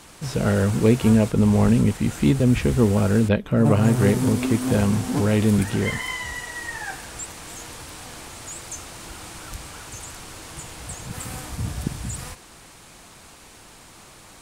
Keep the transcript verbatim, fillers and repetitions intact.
are waking up in the morning. If you feed them sugar water, that carbohydrate will kick them right into gear.